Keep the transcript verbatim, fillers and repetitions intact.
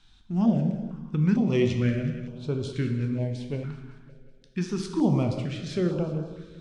One, the middle-aged man, said a student in Langsford, is the schoolmaster she served under.